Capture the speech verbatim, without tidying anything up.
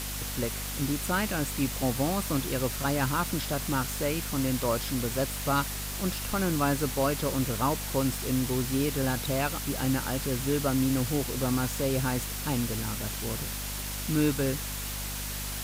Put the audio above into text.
Blick in die Zeit, als die Provence und ihre freie Hafenstadt Marseille von den Deutschen besetzt war und tonnenweise Beute und Raubkunst in Gosier de la Terre, wie eine alte Silbermine hoch über Marseille heißt, eingelagert wurde. Möbel,